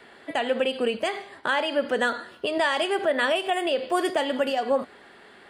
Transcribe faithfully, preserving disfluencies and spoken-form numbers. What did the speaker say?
தள்ளுபடி குறித்த அறிவிப்பு தான். இந்த அறிவிப்பு நகைக்கடன் எப்போது தள்ளுபடியாகும்